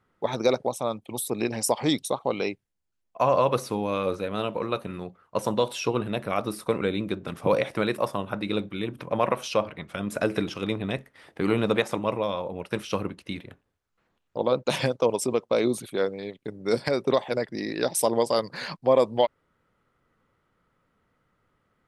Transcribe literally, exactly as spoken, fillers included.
واحد جالك مثلا في نص الليل هيصحيك، صح ولا ايه؟ اه اه بس هو زي ما انا بقول لك انه اصلا ضغط الشغل هناك عدد السكان قليلين جدا، فهو إيه احتماليه اصلا حد يجي لك بالليل بتبقى مره في الشهر يعني، فاهم؟ سالت اللي شغالين هناك فيقولوا لي ان ده بيحصل مره او مرتين في الشهر بالكتير يعني. والله انت انت ونصيبك بقى يا يوسف، يعني يمكن تروح هناك يحصل مثلا مرض